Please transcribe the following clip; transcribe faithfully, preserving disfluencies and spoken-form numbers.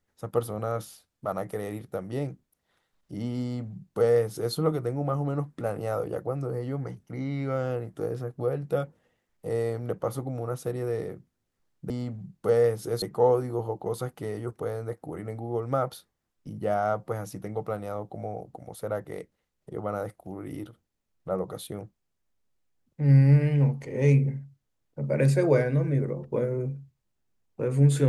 esas personas van a querer ir también. Y pues eso es lo que tengo más o menos planeado. Ya cuando ellos me escriban y todas esas vueltas, eh, le paso como una serie de, y pues eso, de códigos o cosas que ellos pueden descubrir en Google Maps. Y ya pues así tengo planeado cómo, cómo será que ellos van a descubrir la locación. Mm, ok. Me parece bueno, mi bro. Puede, puede funcionar.